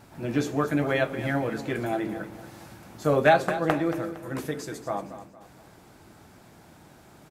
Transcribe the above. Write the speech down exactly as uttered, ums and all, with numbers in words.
And they're just working their way up in here, and we'll just get them out of here. So that's what we're going to do with her. We're going to fix this problem.